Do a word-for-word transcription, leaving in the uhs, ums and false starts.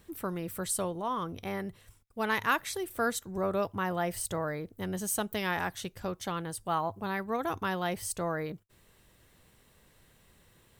for me for so long. And when I actually first wrote out my life story, and this is something I actually coach on as well, when I wrote out my life story,